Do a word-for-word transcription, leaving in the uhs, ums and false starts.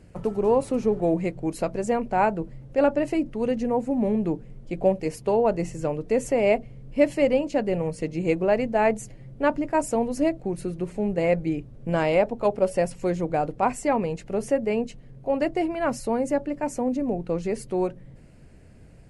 Mato Grosso julgou o recurso apresentado pela Prefeitura de Novo Mundo, que contestou a decisão do T C E referente à denúncia de irregularidades na aplicação dos recursos do Fundeb. Na época, o processo foi julgado parcialmente procedente, com determinações e aplicação de multa ao gestor.